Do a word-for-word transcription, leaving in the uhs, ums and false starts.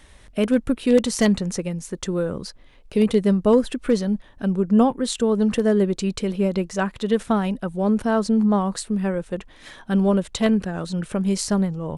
Edward procured a sentence against the two earls, committed them both to prison, and would not restore them to their liberty till he had exacted a fine of one thousand marks from Hereford, and one of ten thousand from his son-in-law.